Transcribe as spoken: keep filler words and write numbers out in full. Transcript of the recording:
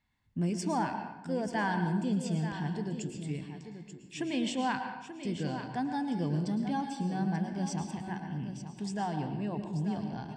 没错啊，各大门店前排队的主角。顺便说啊，这个刚刚那个文章标题呢埋了个小彩蛋，嗯，不知道有没有朋友呢